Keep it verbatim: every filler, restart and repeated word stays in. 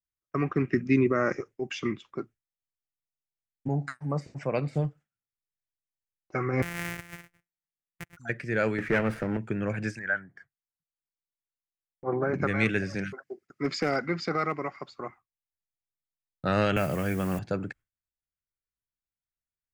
ممكن تديني بقى اوبشنز وكده. ممكن مثلا فرنسا. تمام. حاجات كتير قوي فيها، مثلا ممكن نروح ديزني لاند. والله تمام. جميلة ديزني لاند. نفسي نفسي اجرب اروحها بصراحة. اه لا رهيبة، انا رحت قبل كده.